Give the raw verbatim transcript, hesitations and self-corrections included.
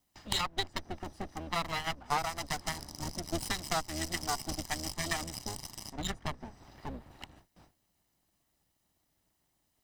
ये आप देख सकते कब से फंकार रहा है, बाहर आना चाहता है, बहुत गुस्से के साथ ये भी हम आपको दिखाएंगे। पहले हम इसको रिलीज करते हैं।